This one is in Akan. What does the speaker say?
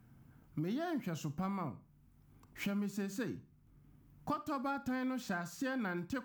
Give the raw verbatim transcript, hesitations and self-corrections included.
Meyɛ nhwɛso pama wo. Hwɛ me sesei. Kɔtɔbaatan no hyɛ aseɛ nante